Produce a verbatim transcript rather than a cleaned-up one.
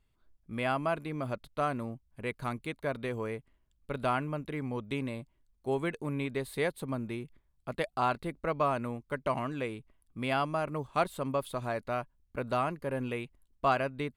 Myanmar ਦੀ ਮਹੱਤਤਾ ਨੂੰ ਰੇਖਾਂਕਿਤ ਕਰਦੇ ਹੋਏ, ਪ੍ਰਧਾਨ ਮੰਤਰੀ ਮੋਦੀ ਨੇ ਕੋਵਿਡ ਉੱਨੀ ਦੇ ਸਿਹਤ ਸੰਬੰਧੀ ਅਤੇ ਆਰਥਿਕ ਪ੍ਰਭਾਵ ਨੂੰ ਘਟਾਉਣ ਲਈ ਮਿਆਂਮਾਰ ਨੂੰ ਹਰ ਸੰਭਵ ਸਹਾਇਤਾ ਪ੍ਰਦਾਨ ਕਰਨ ਲਈ ਭਾਰਤ ਦੀ